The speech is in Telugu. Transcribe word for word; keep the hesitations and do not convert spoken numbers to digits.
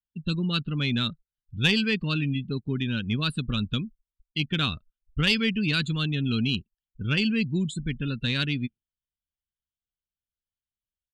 తగుమాత్రమైన రైల్వే కాలనీతో కూడిన నివాస ప్రాంతం. ఇక్కడ ప్రైవేటు యాజమాన్యంలోని రైల్వే గూడ్స్ పెట్టెల తయారీ